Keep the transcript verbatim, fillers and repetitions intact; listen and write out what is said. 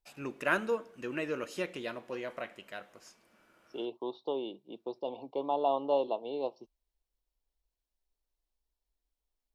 lucrando de una ideología que ya no podía practicar, pues. Sí, justo, y, y pues también qué mala onda de la amiga, pues,